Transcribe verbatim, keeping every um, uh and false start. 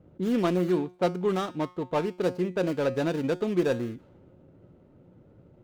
ಈ ಮನೆಯು ಸದ್ಗುಣ ಮತ್ತು ಪವಿತ್ರ ಚಿಂತನೆಗಳ ಜನರಿಂದ ತುಂಬಿರಲಿ.